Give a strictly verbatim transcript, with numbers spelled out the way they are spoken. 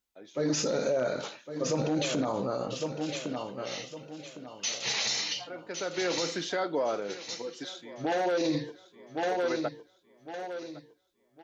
Pensa, é, fazer um ponto final, né? Fazer um ponto final, né? Fazer um ponto final, né? Quer saber? Eu vou assistir agora. Vou assistir. Boa, hein? Boa, hein? Boa, hein?